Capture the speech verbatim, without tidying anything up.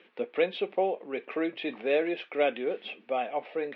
The principal recruited various graduates by offering